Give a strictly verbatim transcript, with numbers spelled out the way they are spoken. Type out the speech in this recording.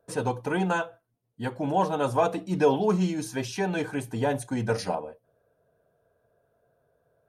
Це доктрина, яку можна назвати ідеологією священної християнської держави.